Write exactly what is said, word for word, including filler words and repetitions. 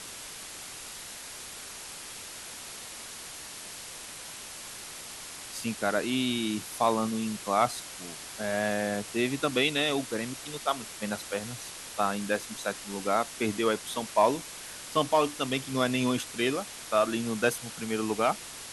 Sim, cara. E falando em clássico, é, teve também, né, o Grêmio que não tá muito bem nas pernas, tá em décimo sétimo lugar, perdeu aí pro São Paulo. São Paulo também que não é nenhuma estrela, tá ali no décimo primeiro lugar.